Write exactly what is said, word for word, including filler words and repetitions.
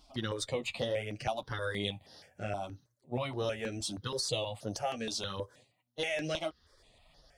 you know, it was Coach K and Calipari and um, Roy Williams and Bill Self and Tom Izzo. And like, I,